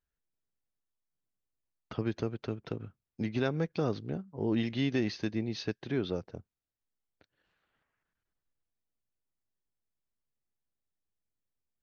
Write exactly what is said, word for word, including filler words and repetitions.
Tabii tabii tabii tabii. İlgilenmek lazım ya. O ilgiyi de istediğini hissettiriyor zaten.